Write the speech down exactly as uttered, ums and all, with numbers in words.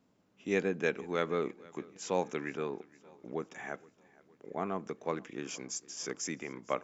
He added that whoever could solve the riddle would have one of the qualifications to succeed him, but